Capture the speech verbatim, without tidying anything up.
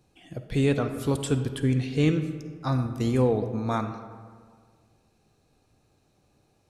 appeared and fluttered between him and the old man.